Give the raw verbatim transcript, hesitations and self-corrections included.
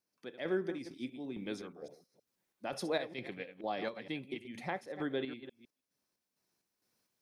but everybody's equally miserable. That's the way I think of it. Like, I think if you tax everybody